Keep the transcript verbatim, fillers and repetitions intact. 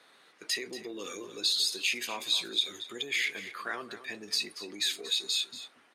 The table below lists the chief officers of British and Crown dependency police forces.